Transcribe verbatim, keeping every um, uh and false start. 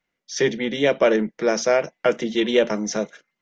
Serviría para emplazar artillería avanzada.